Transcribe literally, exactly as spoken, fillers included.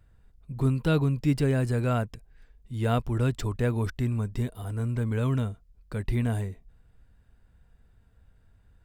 गुंतागुंतीच्या या जगात यापुढं छोट्या गोष्टींमध्ये आनंद मिळवणं कठीण आहे.